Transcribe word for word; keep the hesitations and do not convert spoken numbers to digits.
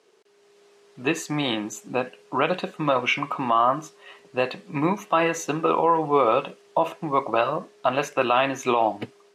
This means that relative motion commands that move by a symbol or a word often work well unless the line is long.